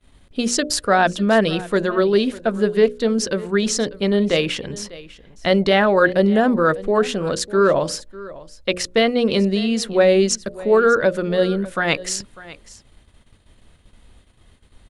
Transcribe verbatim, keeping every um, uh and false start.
He subscribed money for the relief of the victims of recent inundations and dowered a number of portionless girls, expending in these ways a quarter of a million francs.